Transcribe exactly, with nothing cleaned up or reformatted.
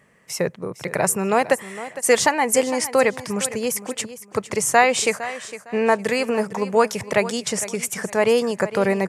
Все это было прекрасно. Но это совершенно отдельная история, потому что есть куча потрясающих, надрывных, глубоких, трагических стихотворений, которые